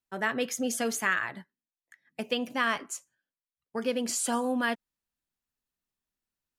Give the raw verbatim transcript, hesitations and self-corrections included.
Oh, that makes me so sad. I think that we're giving so much